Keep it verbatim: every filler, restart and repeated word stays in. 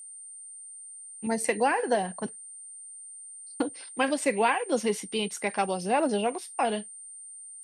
Mas você guarda? Quan Mas você guarda os recipientes que acabam as velas? Eu jogo fora.